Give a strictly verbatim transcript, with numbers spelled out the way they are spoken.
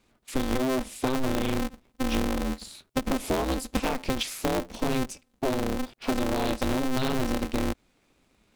for your family jewels. The Performance Package four point oh has arrived and all manners of the game.